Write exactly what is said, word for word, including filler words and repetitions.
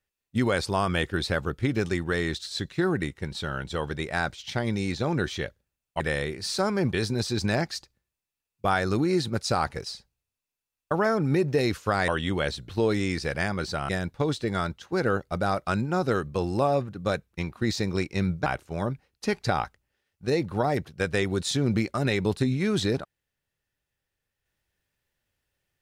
U S lawmakers have repeatedly raised security concerns over the app's Chinese ownership. Today, some in business is next. By Louise Matsakis. Around midday Friday, our U S employees at Amazon began posting on Twitter about another beloved but increasingly imbalanced platform, TikTok. They griped that they would soon be unable to use it.